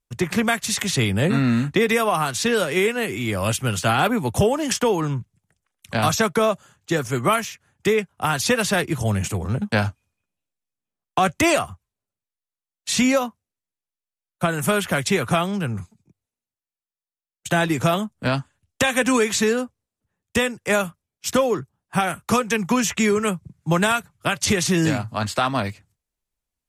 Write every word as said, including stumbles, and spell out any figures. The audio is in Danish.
Det klimaktiske scene, ikke? Mm. Det er der, hvor han sidder inde i Westminster Abbey, hvor kroningsstolen, ja. Og så gør Geoffrey Rush det, og han sætter sig i kroningsstolen, ikke? Ja. Og der siger Colin Firths karakter, kongen, den snarlige konge, ja. Der kan du ikke sidde. Den er stol, har kun den gudsgivende monark ret til at sidde ja, i. Og han stammer ikke.